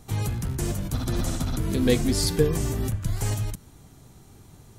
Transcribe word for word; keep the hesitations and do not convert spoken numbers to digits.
You make me spin.